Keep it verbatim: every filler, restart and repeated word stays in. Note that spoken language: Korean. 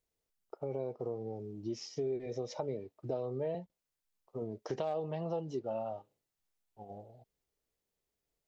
그래, 그러면 니스에서 삼 일. 그 다음에, 그러면 그 다음 행선지가, 어,